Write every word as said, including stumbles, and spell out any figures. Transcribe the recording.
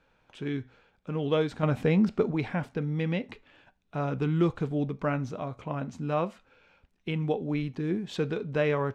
to and all those kind of things, but we have to mimic uh, the look of all the brands that our clients love in what we do so that they are